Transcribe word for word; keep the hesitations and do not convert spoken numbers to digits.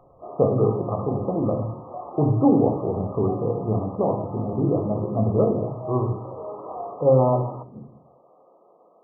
ställer upp i pensionsåldern. Och då får de fullt genomslag för sina idéer när det börjar. Mm. Eh,